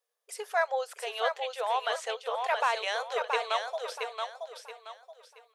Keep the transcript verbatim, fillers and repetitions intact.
E se for música em outro idioma, se eu estou trabalhando, eu não consigo, eu não consigo, eu não consigo.